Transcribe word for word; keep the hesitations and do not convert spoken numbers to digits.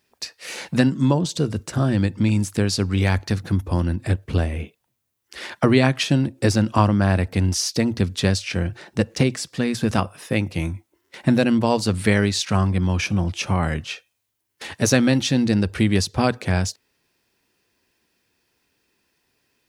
then most of the time it means there's a reactive component at play. A reaction is an automatic, instinctive gesture that takes place without thinking, and that involves a very strong emotional charge. As I mentioned in the previous podcast,